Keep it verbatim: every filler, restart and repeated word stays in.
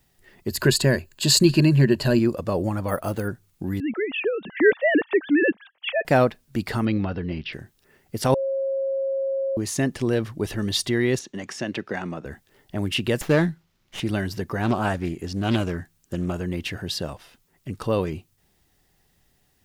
It's Chris Terry, just sneaking in here to tell you about one of our other really great shows. If you're a fan of six minutes, check out Becoming Mother Nature. It's all who is sent to live with her mysterious and eccentric grandmother. And when she gets there, she learns that Grandma Ivy is none other than Mother Nature herself. And Chloe